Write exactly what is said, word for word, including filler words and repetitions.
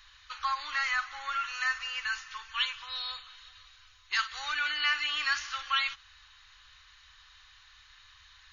قول يقول الذين استضعفوا يقول الذين استضعفوا